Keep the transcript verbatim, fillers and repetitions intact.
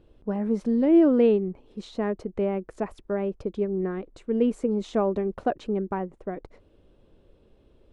"Where is Leoline?" he shouted the exasperated young knight, releasing his shoulder and clutching him by the throat.